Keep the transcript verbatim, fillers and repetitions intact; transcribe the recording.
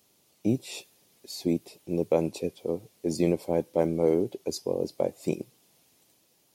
Each suite in the Bantetto is unified by mode as well as by theme.